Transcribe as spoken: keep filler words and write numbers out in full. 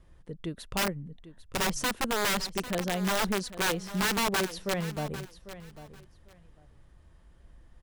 the Duke's pardon. But I suffer the less because I know his grace never waits for anybody.